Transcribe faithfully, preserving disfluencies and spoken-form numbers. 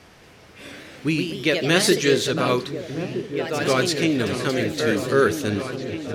We get messages about God's kingdom coming to earth, and